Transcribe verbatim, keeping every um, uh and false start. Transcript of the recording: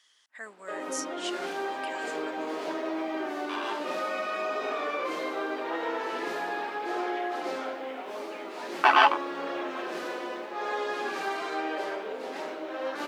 Her words showed Catherine.